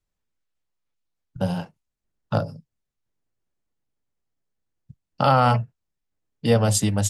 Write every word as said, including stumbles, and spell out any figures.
Nah, ah, ah, ya masih masih